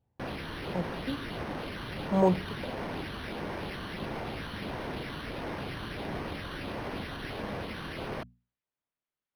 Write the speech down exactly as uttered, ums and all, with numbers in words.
Такие мультики.